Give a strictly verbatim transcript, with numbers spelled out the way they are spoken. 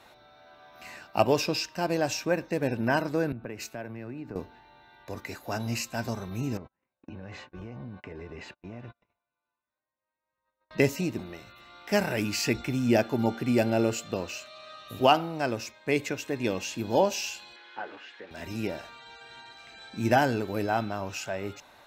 A vos os cabe la suerte, Bernardo, en prestarme oído, porque Juan está dormido y no es bien que le despierte. Decidme, ¿qué rey se cría como crían a los dos? Juan a los pechos de Dios y vos a los de María. Hidalgo el ama os ha hecho,